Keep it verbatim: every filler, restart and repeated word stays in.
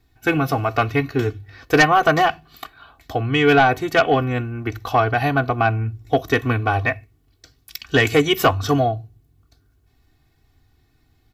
ซึ่งมันส่งมาตอนเที่ยงคืนแสดงว่าตอนเนี้ยผมมีเวลาที่จะโอนเงินบิตคอยไปให้มันประมาณ หกเจ็ด หมื่นบาทเนี่ยเหลือแค่ยี่สิบสองชั่วโมง